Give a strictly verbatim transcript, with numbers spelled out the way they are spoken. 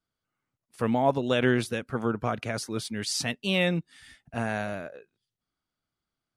from all the letters that Perverted Podcast listeners sent in, uh,